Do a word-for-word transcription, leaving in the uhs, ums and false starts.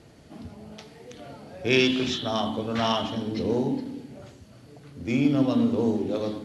हे कृष्णा करुणा सिंधु दीनबंधु जगत